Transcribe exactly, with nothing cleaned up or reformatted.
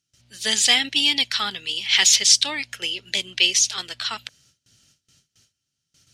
The Zambian economy has historically been based on the copper.